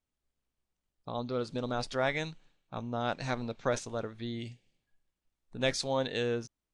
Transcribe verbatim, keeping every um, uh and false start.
All I'm doing is middle mouse dragging. I'm not having to press the letter V. The next one is